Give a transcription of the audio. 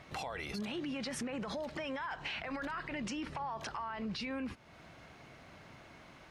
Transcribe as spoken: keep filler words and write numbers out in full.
parties. Maybe you just made the whole thing up, and we're not going to default on June